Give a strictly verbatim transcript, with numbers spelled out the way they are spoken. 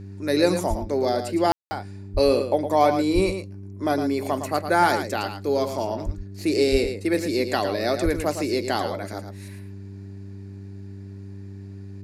ในเรื่องของตัวที่ว่าเออองค์กรนี้มันมีความ trust ได้จากตัวของ ซี เอ ที่เป็น ซี เอ เก่าแล้วที่เป็น trust ซี เอ เก่านะครับ